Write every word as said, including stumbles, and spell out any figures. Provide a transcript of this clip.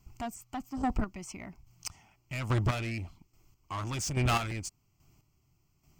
That's that's the whole purpose here. Everybody, our listening audience,